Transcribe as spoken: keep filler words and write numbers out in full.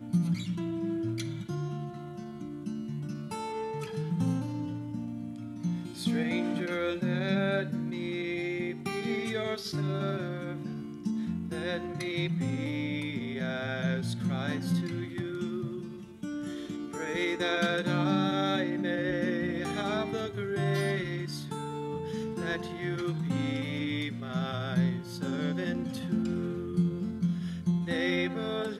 Stranger, let me be your servant, let me be as Christ to you. Pray that I may have the grace to let you be my servant too. Neighbor,